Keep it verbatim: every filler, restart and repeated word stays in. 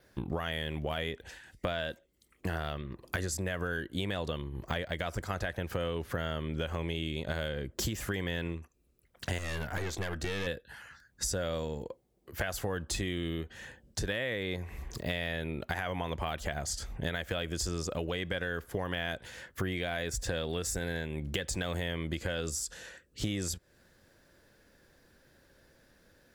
Ryan White, but um, I just never emailed him. I, I got the contact info from the homie uh, Keith Freeman, and I just never did it. So fast forward to today, and I have him on the podcast, and I feel like this is a way better format for you guys to listen and get to know him, because he's